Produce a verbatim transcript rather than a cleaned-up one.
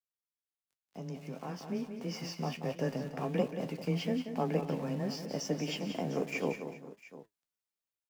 And if you ask me, this is much better than public education, public awareness, exhibition and roadshow.